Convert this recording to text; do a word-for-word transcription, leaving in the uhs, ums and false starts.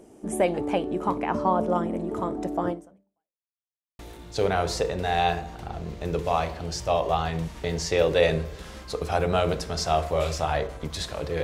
The same with paint, you can't get a hard line and you can't define something. So when I was sitting there um, in the bike on the start line, being sealed in, sort of had a moment to myself where I was like, you've just got to do it.